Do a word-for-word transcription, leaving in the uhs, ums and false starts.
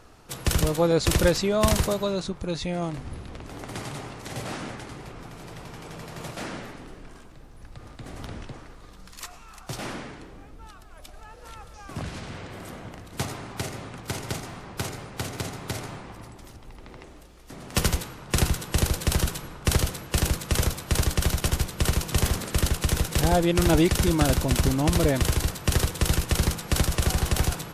Fuego de supresión, fuego de supresión. Ah, viene una víctima con tu nombre.